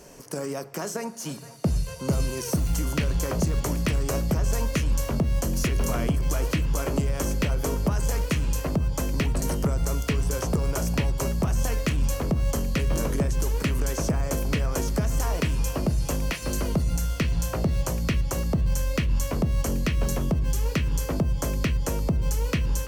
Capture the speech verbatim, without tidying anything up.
Будто я Казантип, на мне сутки в наркоте, будто я Казантип. Всех твоих плохих парней оставил позади. Мутишь, братом, то, за что нас могут посадить. Это грязь, что превращает в мелочь косари.